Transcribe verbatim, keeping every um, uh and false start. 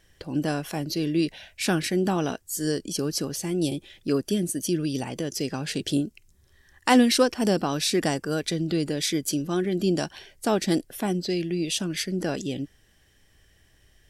童的犯罪率上升到了自一九九三年有电子记录以来的最高水平。艾伦说，他的保释改革针对的是警方认定的造成犯罪率上升的严